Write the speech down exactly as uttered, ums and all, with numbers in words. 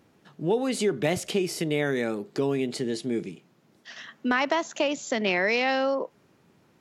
What was your best case scenario going into this movie? My best case scenario